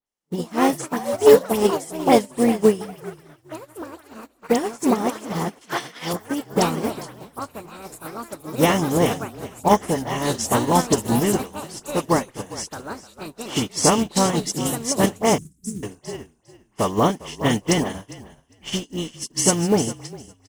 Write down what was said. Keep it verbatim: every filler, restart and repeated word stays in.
He has healthy eggs every week. Does Mike have a healthy diet? Yang Ling often has a lot of noodles for breakfast. She sometimes eats an egg too. For lunch and dinner, she eats some meat